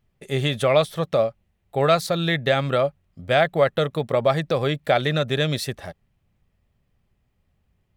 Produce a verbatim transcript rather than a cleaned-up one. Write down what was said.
ଏହି ଜଳସ୍ରୋତ କୋଡାସଲ୍ଲି ଡ୍ୟାମ୍‌ର ବ୍ୟାକ୍‌ୱାଟର୍‌କୁ ପ୍ରବାହିତ ହୋଇ କାଲୀ ନଦୀରେ ମିଶିଥାଏ ।